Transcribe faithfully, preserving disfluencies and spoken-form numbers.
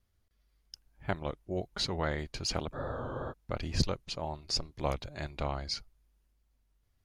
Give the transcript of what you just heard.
Hamlet walks away to celebrate, but he slips on some blood and dies.